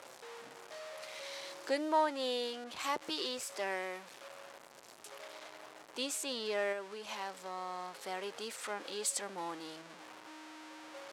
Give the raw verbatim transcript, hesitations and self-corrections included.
Good morning, happy Easter. This year we have a very different Easter morning.